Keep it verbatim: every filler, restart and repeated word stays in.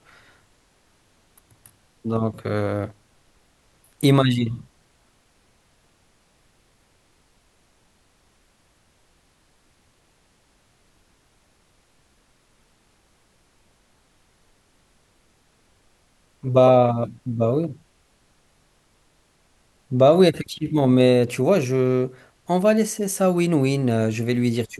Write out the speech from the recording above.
Donc, euh, imagine. Bah, bah oui. Bah oui, effectivement. Mais tu vois, je, on va laisser ça win-win. Euh, Je vais lui dire,